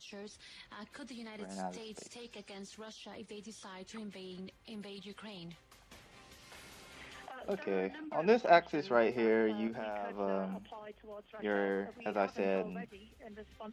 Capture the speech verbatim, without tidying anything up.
Uh, could the United States take against Russia if they decide to invade invade Ukraine? Okay, on this axis right here, you have um, your, as I said,